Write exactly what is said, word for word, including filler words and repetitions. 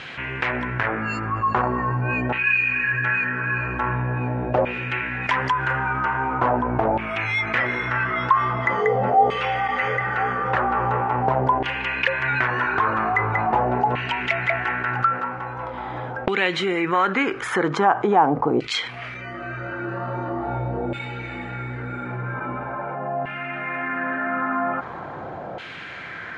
Uređuje i vodi Srđa Janković.